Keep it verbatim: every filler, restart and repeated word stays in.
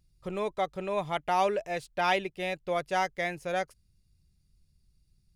कखनो कखनो हटाओल स्टाइलकेँ त्वचा कैंसरक